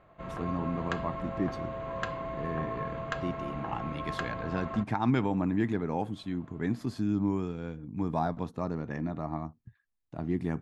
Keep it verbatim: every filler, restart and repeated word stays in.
træner rundt og højre bak lige pt. Øh, det, det er meget mega svært. Altså de kampe, hvor man virkelig har været offensiv på venstre side mod, øh, mod Vipers, der har det været Anna, der har, der virkelig har